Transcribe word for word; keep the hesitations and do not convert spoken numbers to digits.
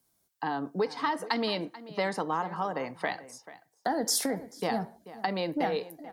um, which has, I mean, there's a lot of holiday in France. Oh, it's true. Yeah. yeah. I mean, they, yeah.